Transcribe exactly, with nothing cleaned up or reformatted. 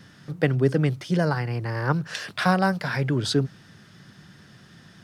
เป็นวิตามินที่ละลายในน้ำถ้าร่างกายดูดซึม